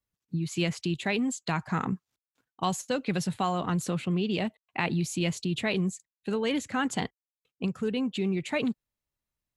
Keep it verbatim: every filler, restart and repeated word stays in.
U C S D Tritons dot com. Also, give us a follow on social media at U C S D Tritons for the latest content, including Junior Triton